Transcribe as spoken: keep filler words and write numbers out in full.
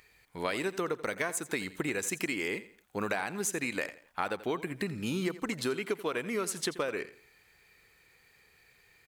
வைரத்தோட பிரகாசத்தை இப்படி ரசிக்கிறியே, உன்னோட ஆனிவர்சரியில அதை போட்டுக்கிட்டு நீ எப்படி ஜொலிக்க போறன்னு யோசிச்சு பாரு.